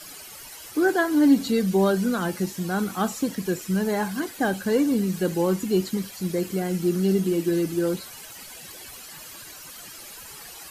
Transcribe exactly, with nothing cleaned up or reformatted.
Buradan Haliç'i, Boğaz'ın arkasından Asya kıtasını veya hatta Karadeniz'de Boğaz'ı geçmek için bekleyen gemileri bile görebiliyoruz.